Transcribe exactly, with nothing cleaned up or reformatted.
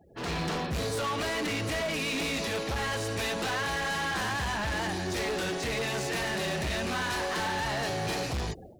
So many days you passed me by, till the tears standing in my eyes.